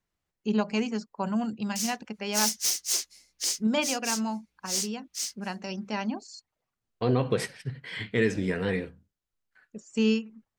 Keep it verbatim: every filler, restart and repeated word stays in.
Y lo que dices, con un imagínate que te llevas medio gramo al día durante veinte años. Oh, no, pues eres millonario. Sí,